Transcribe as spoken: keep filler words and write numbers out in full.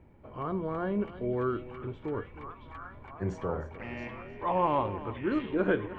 Online or in store? In store. Wrong, but really good.